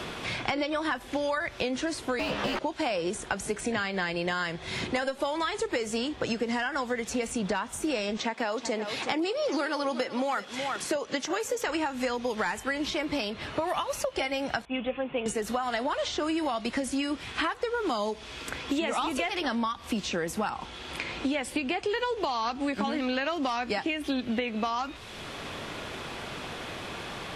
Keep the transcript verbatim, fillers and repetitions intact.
And then you'll have four interest-free equal pays of sixty-nine ninety-nine. Now, the phone lines are busy, but you can head on over to T S C dot C A and check out and, and maybe learn a little bit more. So the choices that we have available, raspberry and champagne, but we're also getting a few different things as well. And I want to show you all because you have the remote. Yes, You're also you get getting a mop feature as well. Yes, you get Little Bob. We call mm-hmm. him Little Bob. Yeah. He's Big Bob.